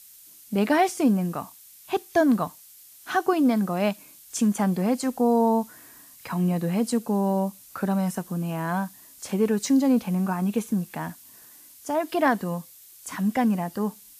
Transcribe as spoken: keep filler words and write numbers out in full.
내가 할 수 있는 거, 했던 거, 하고 있는 거에 칭찬도 해주고 격려도 해주고 그러면서 보내야 제대로 충전이 되는 거 아니겠습니까? 짧게라도 잠깐이라도